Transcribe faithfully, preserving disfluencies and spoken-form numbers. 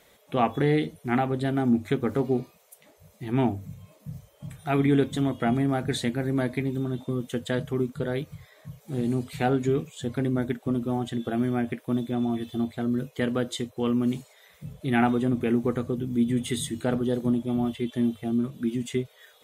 તો આપણે નાણાં બજારના મુખ્ય ઘટકો એમાં આ વિડીયો લેક્ચરમાં પ્રાઇમરી માર્કેટ, સેકન્ડરી માર્કેટની તમને ચર્ચા થોડીક કરાવી, એનો ખ્યાલ જોયો. સેકન્ડરી માર્કેટ કોને કહેવામાં આવે છે અને પ્રાઇમરી માર્કેટ કોને કહેવામાં આવે છે તેનો ખ્યાલ મળ્યો. ત્યારબાદ છે કોલ મની, એ નાણાં બજારનું પહેલું ઘટક હતું. બીજું છે સ્વીકાર બજાર કોને કહેવામાં આવે છે એ તેનો ખ્યાલ મળ્યો. બીજું છે